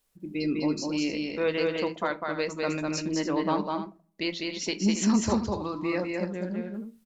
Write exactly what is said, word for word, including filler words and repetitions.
Benim o şeyi böyle, böyle çok farklı beslenme biçimleri olan bir, bir şey, insan topluluğu diye hatırlıyorum.